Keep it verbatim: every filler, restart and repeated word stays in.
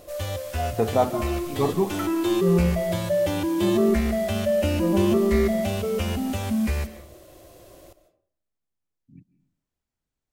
تتلعب برضو.